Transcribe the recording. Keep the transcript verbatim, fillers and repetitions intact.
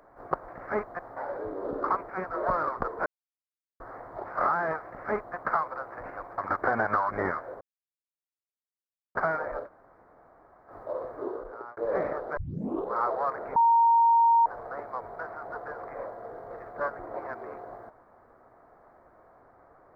faith and country in the world depend. I have faith and confidence in you. I'm depending on you. Courage. I want to give the name of Missus Nabisky. She's standing near me.